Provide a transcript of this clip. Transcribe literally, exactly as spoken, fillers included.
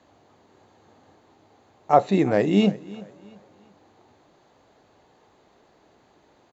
афина и